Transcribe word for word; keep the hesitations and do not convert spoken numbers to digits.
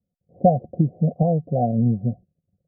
factice outlines